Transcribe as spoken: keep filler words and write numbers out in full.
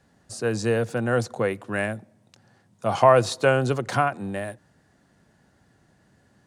It's as if an earthquake rent the hearthstones of a continent.